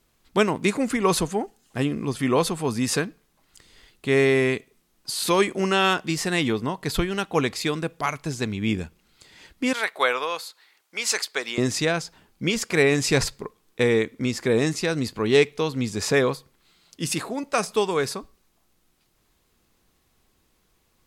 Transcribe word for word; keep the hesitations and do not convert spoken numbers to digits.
Bueno, dijo un filósofo, hay, los filósofos dicen que soy una, dicen ellos, ¿no? Que soy una colección de partes de mi vida. Mis recuerdos, mis experiencias, mis creencias, eh, mis creencias, mis proyectos, mis deseos. Y si juntas todo eso,